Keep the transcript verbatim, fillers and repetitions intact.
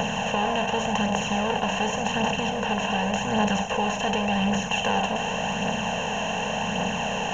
Form der Präsentation auf wissenschaftlichen Konferenzen hat das Poster den geringsten Status.